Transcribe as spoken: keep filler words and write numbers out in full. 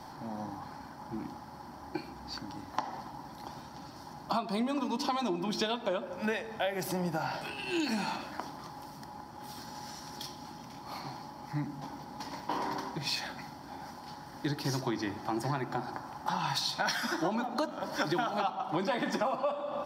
어, 음, 신기해. 한 백 명 정도 참여하는 운동 시작할까요? 네, 알겠습니다. 이렇게 해놓고 이제 방송하니까 아씨 웜업 끝? 이제 웜업 뭔지 알겠죠?